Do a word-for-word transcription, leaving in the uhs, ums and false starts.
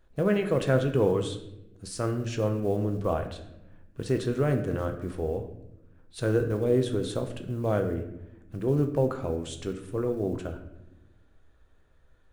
Now when he got out of doors, the sun shone warm and bright, but it had rained the night before, so that the waves were soft and miry, and all the bog holes stood full of water.